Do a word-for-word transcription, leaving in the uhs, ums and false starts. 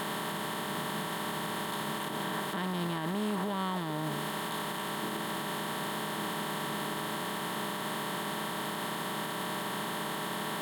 Anyịnya n'ihu anwụ.